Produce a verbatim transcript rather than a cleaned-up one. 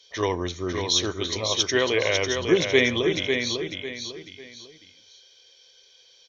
Drover's version surfaced in Australia as Brisbane Ladies.